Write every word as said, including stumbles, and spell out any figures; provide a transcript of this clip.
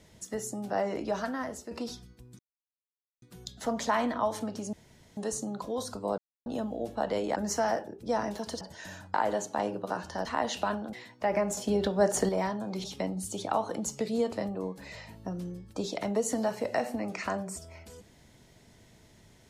Wissen, weil Johanna ist wirklich von klein auf mit diesem Wissen groß geworden. Ihrem Opa, der ihr, und es war ja einfach total all das beigebracht hat. Total spannend, da ganz viel drüber zu lernen. Und ich, wenn es dich auch inspiriert, wenn du ähm, dich ein bisschen dafür öffnen kannst,